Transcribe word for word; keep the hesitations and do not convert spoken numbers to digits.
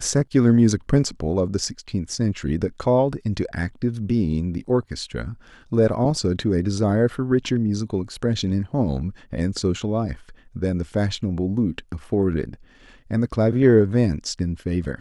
secular music principle of the sixteenth century that called into active being the orchestra led also to a desire for richer musical expression in home and social life than the fashionable lute afforded, and the clavier advanced in favor.